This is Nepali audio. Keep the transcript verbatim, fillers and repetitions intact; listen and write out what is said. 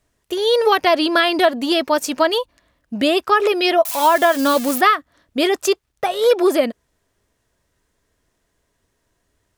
तिनवटा रिमाइन्डर दिएपछि पनि बेकरले मेरो अर्डर नबुझ्दा मेरो चित्तै बुझेन।